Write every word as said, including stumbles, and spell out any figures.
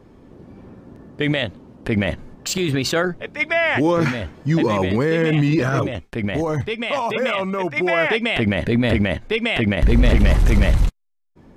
Big man. Big man. Excuse me, sir. Hey, big man. Boy, big man. you hey, are man. wearing me big out. Man. Big man. Boy. Big man. Oh, big hell man. no, big boy. Man. Big man. Big man. Big man. Big man. Big man. Big man. Big man. Big man.